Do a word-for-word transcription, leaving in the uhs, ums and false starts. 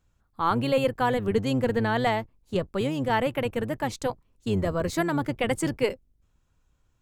ஆங்கிலேயர் கால விடுதிங்கறதுனால எப்பயும் இங்க அறை கிடைக்கிறது கஷ்டம். இந்த வருஷம் நமக்கு கிடைச்சிருக்கு.